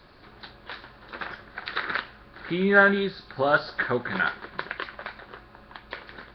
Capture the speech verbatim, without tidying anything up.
Peanutties plus coconut.